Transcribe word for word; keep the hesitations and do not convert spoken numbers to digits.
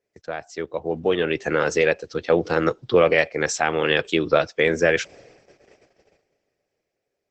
szituációk, ahol bonyolítana az életet, hogyha utána, utólag el kéne számolni a kiutalt pénzzel, és